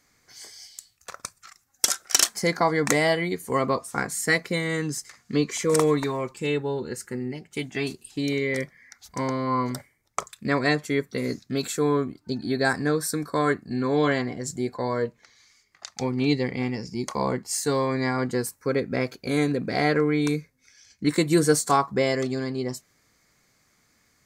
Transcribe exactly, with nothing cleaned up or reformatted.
Take off your battery for about five seconds. Make sure your cable is connected right here. Um, now after you've done, make sure you got no SIM card nor an S D card, or neither an S D card. So now just put it back in the battery. You could use a stock battery. You don't need a